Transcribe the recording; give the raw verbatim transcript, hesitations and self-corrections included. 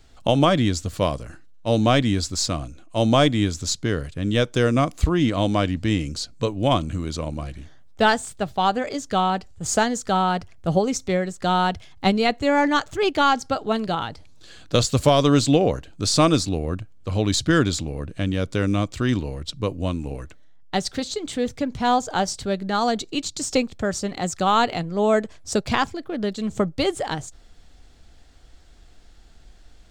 Almighty is the Father, almighty is the Son, almighty is the Spirit, and yet there are not three almighty beings, but one who is almighty. Thus, the Father is God, the Son is God, the Holy Spirit is God, and yet there are not three gods, but one God. Thus the Father is Lord, the Son is Lord, the Holy Spirit is Lord, and yet there are not three Lords, but one Lord. As Christian truth compels us to acknowledge each distinct person as God and Lord, so Catholic religion forbids us